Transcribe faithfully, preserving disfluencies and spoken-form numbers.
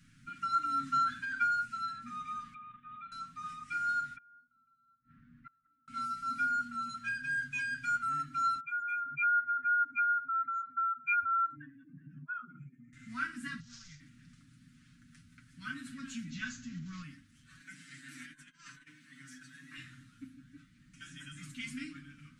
Why was that brilliant? Why was what you just did brilliant? Excuse me?